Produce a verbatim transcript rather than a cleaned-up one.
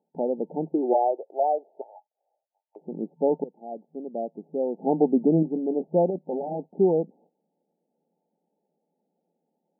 part of a countrywide live show. We spoke with Hodgson about the show's humble beginnings in Minnesota, the live tour,